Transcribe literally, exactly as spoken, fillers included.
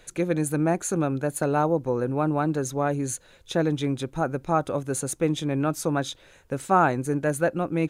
given is the maximum that's allowable, and one wonders why he's challenging the part of the suspension and not so much the fines. And does that not make